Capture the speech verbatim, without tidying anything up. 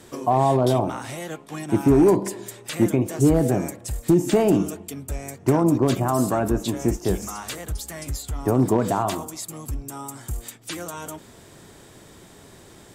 all alone. If you look, you can hear them. He's saying, don't go down, brothers and sisters. Don't go down.